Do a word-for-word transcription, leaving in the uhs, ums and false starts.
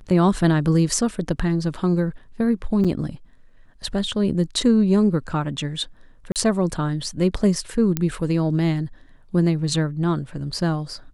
They often, I believe, suffered the pangs of hunger very poignantly, especially the two younger cottagers, for several times they placed food before the old man when they reserved none for themselves.